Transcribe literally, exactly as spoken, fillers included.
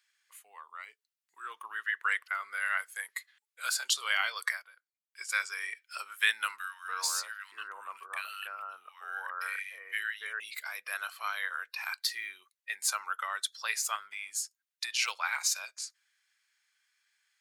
before, right? Real groovy breakdown there. I think essentially the way I look at it is as a, a V I N number or, or a serial, serial number, number on a gun, or, or a, a very unique identifier or tattoo in some regards placed on these digital assets.